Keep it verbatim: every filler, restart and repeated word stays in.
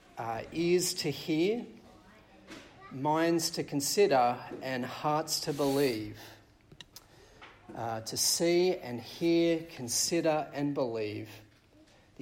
uh, ears to hear, minds to consider, and hearts to believe. Uh, to see and hear, consider and believe